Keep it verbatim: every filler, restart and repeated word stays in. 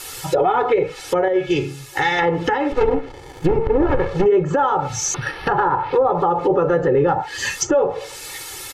दबा के पढ़ाई की and time to the exams वो अब आपको पता चलेगा. So